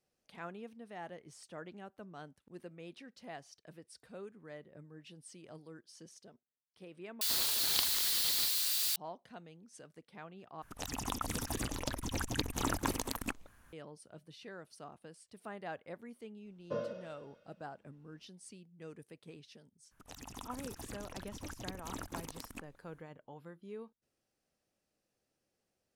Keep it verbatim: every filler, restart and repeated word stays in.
County of Nevada is starting out the month with a major test of its Code Red emergency alert system. K V M R Paul Cummings of the county office of the sheriff's office to find out everything you need to know about emergency notifications. All right, so I guess we'll start off by just the Code Red overview.